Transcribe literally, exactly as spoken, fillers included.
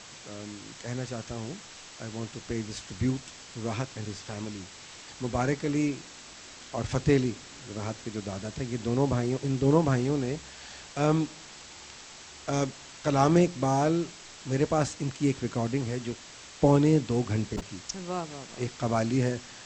कहना चाहता हूँ, आई वॉन्ट टू पे दिस ट्रिब्यूट टू राहत एंड हिज फैमिली। मुबारक अली और फ़तेह अली राहत के जो दादा थे, ये दोनों भाइयों इन दोनों भाइयों ने um, uh, कलाम इकबाल, मेरे पास इनकी एक रिकॉर्डिंग है जो पौने दो घंटे की, वाह वाह, एक कवाली है